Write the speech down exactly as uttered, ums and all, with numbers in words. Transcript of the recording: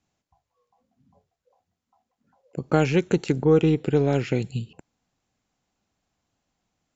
покажи категории приложений